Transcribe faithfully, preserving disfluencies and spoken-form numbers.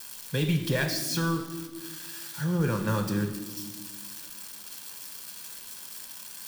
Maybe guests or... I really don't know, dude.